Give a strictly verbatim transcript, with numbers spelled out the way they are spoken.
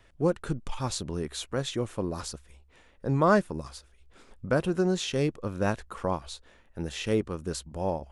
What could possibly express your philosophy and my philosophy better than the shape of that cross and the shape of this ball?